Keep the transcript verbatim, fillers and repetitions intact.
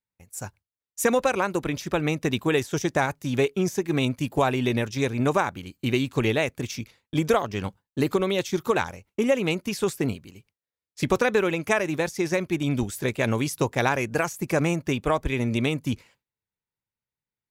Stiamo parlando principalmente di quelle società attive in segmenti quali le energie rinnovabili, i veicoli elettrici, l'idrogeno, l'economia circolare e gli alimenti sostenibili. Si potrebbero elencare diversi esempi di industrie che hanno visto calare drasticamente i propri rendimenti